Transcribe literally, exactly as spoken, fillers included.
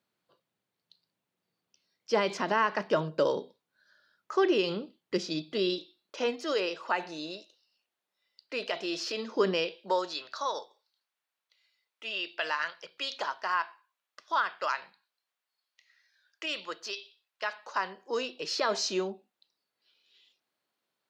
这个贼仔甲强盗，可能就是对天主的怀疑，对家己身份的无认可，对别人的比较甲判断，对物质甲权威的肖想。